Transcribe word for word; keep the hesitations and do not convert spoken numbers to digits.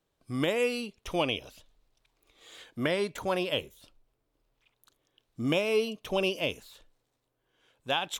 May twentieth, May twenty-eighth, May twenty-eighth. That's